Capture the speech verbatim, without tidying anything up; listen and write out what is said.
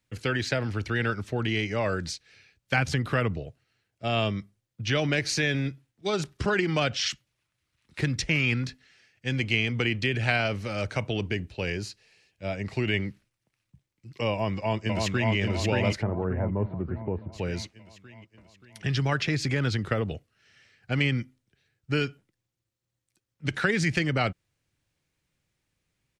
of thirty-seven for three hundred forty-eight yards. That's incredible. Um, Joe Mixon was pretty much contained in the game, but he did have a couple of big plays, uh, including uh, on, on in the screen on, game on as well. Screen. That's kind of where he had most of his explosive plays. And Jamar Chase again is incredible. I mean, the the crazy thing about